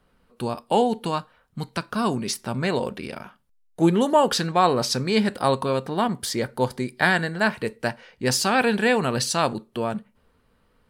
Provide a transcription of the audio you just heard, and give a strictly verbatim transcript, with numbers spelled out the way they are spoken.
tuo outoa, mutta kaunista melodiaa. Kuin lumouksen vallassa miehet alkoivat lampsia kohti äänen lähdettä ja saaren reunalle saavuttuaan